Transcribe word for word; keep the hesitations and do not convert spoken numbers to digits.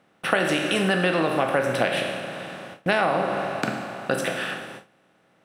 Prezi in the middle of my presentation. Now, let's go.